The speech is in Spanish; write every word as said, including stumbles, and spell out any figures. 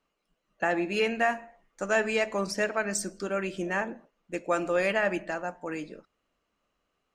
La vivienda todavía conserva la estructura original de cuando era habitada por ellos.